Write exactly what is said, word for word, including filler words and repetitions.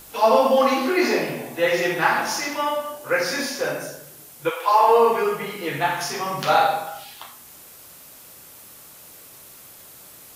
power won't increase anymore. There is a maximum resistance. The power will be a maximum value.